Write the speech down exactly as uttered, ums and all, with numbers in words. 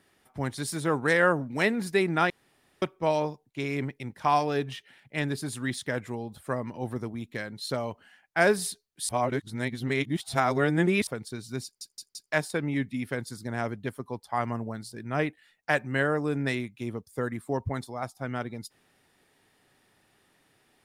points. This is a rare Wednesday night football game in college, and this is rescheduled from over the weekend. So as made Tyler and the defenses, this S M U defense is going to have a difficult time on Wednesday night. At Maryland, they gave up thirty-four points last time out against